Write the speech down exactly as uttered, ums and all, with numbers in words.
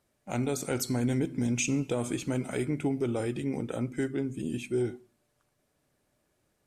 Anders als meine Mitmenschen darf ich mein Eigentum beleidigen und anpöbeln, wie ich will.